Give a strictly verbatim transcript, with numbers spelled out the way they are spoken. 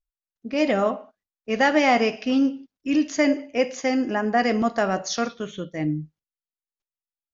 Gero, edabearekin hiltzen ez zen landare mota bat sortu zuten.